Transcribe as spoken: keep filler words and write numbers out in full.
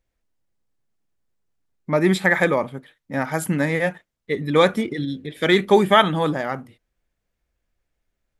ما دي مش حاجه حلوه على فكره، يعني حاسس ان هي دلوقتي ال- الفريق القوي فعلا هو اللي هيعدي.